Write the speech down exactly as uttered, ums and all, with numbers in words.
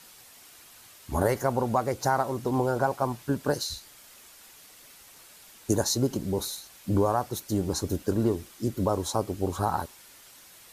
Mereka berbagai cara untuk mengagalkan Pilpres. Tidak sedikit bos, dua ratus tujuh puluh satu triliun itu baru satu perusahaan.